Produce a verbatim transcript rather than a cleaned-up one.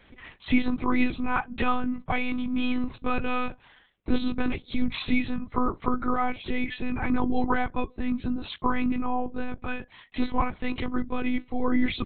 Season three is not done by any means, but uh, this has been a huge season for, for Garage Jason. I know we'll wrap up things in the spring and all that, but just want to thank everybody for your support.